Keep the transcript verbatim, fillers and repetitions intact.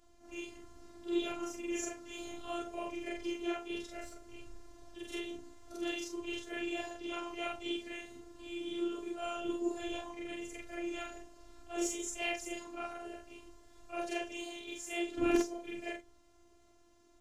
तो ये आपस में मिल सकते हैं और कॉपी करके भी आप पेश कर सकते हैं। तो चलिए तो मैंने इसको पेश कर लिया है। तो यहाँ पे आप देख रहे हैं कि ये लोगो का लोगो है, यहाँ पे मैंने सेट कर लिया है और इसी स्टेप से हम बाहर आ जाते हैं और जाते हैं एक सेल के पास कॉपी कर